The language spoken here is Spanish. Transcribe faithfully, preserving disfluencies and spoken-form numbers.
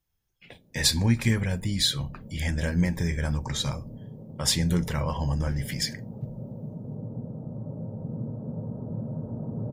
Es muy quebradizo y generalmente de grano cruzado, haciendo el trabajo manual difícil.